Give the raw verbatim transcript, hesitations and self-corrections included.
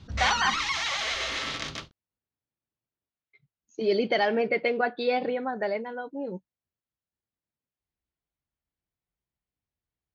Sí, yo literalmente tengo aquí el río Magdalena Love You.